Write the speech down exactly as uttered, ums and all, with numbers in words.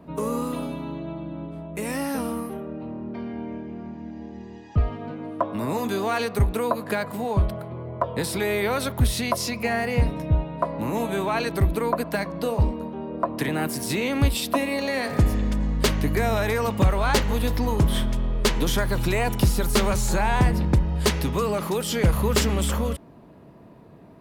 Мы убивали друг друга как водка, если ее закусить сигарет. Мы убивали друг друга так долго, тринадцать зим и четыре лет. Ты говорила, порвать будет лучше, душа как в клетке, сердце в осаде. Ты была худшей, я худшим из худших.